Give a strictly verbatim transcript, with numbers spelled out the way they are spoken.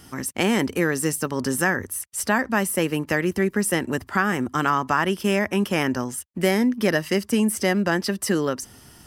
and irresistible desserts. Start by saving thirty-three percent with Prime on all body care and candles. Then get a fifteen-stem bunch of tulips